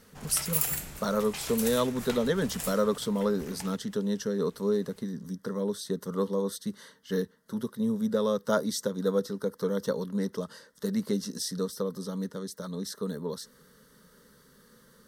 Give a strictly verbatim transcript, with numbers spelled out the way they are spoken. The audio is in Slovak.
pustila. Paradoxom je, alebo teda neviem, či paradoxom, ale značí to niečo aj o tvojej takej vytrvalosti a tvrdohlavosti, že túto knihu vydala tá istá vydavateľka, ktorá ťa odmietla. Vtedy, keď si dostala to zamietavé stanovisko, nebola si...